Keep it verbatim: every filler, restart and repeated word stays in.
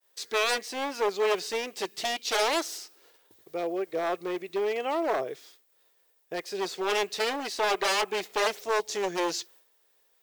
experiences, as we have seen, to teach us about what God may be doing in our life. Exodus one and two, we saw God be faithful to his